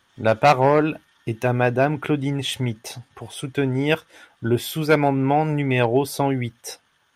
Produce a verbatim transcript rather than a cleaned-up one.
La parole est à Madame Claudine Schmid, pour soutenir le sous-amendement numéro cent huit.